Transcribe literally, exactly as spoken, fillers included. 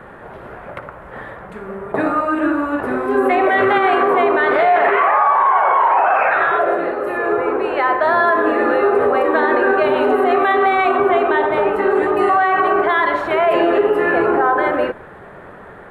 Say my name, say my name. Baby, I love you. You ain't running games. Say my name, say my name. You acting kinda shady. You ain't calling me.